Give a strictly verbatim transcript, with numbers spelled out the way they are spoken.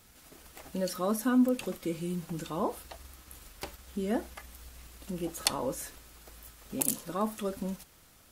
Wenn ihr es raus haben wollt, drückt ihr hier hinten drauf. Hier, dann geht es raus. Hier hinten drauf drücken